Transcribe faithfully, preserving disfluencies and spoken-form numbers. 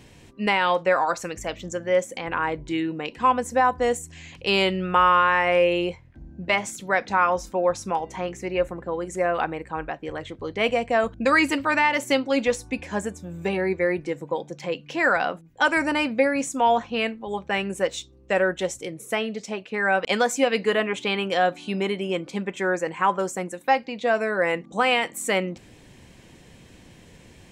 Now, there are some exceptions of this, and I do make comments about this in my best reptiles for small tanks video from a couple weeks ago. I made a comment about the electric blue day gecko. The reason for that is simply just because it's very, very difficult to take care of. Other than a very small handful of things that sh that are just insane to take care of, unless you have a good understanding of humidity and temperatures and how those things affect each other and plants and